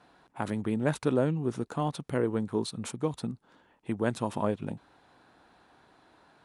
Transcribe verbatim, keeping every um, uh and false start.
Having been left alone with the cart of periwinkles and forgotten, he went off idling.